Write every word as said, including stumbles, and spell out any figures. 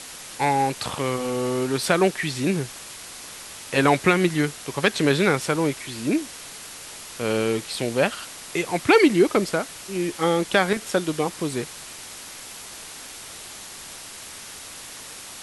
entre euh, le salon cuisine. Elle est en plein milieu. Donc en fait, j'imagine un salon et cuisine euh, qui sont ouverts. Et en plein milieu, comme ça, un carré de salle de bain posé.